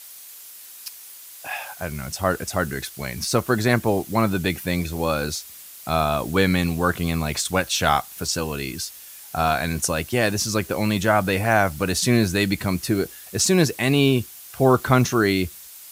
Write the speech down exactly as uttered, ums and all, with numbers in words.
I don't know. It's hard. It's hard to explain. So, for example, one of the big things was uh, women working in like sweatshop facilities. Uh, and it's like, yeah, this is like the only job they have. But as soon as they become too, as soon as any poor country